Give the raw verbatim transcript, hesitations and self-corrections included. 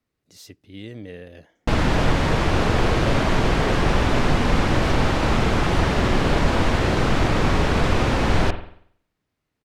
C P I, mais...